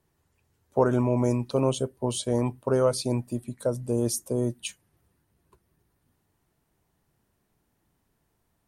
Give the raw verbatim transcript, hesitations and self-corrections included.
Por el momento no se poseen pruebas científicas de este hecho.